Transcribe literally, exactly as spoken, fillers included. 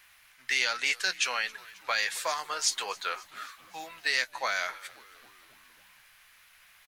They are later joined by a farmer's daughter, whom they acquire.